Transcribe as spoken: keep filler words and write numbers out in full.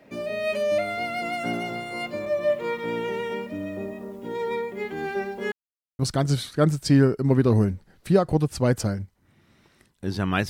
Das ganze, das ganze Ziel immer wiederholen. Vier Akkorde, zwei Zeilen. Das ist ja meist